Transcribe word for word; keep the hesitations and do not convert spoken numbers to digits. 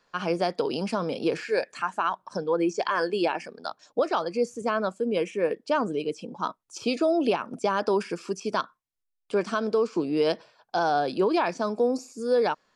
还是在抖音上面，也是他发很多的一些案例啊什么的。我找的这四家呢，分别是这样子的一个情况，其中两家都是夫妻档，就是他们都属于呃有点像公司，然后